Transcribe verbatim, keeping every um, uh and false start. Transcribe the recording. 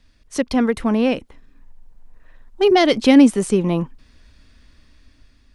September twenty-eighth. We met at Jenny's this evening.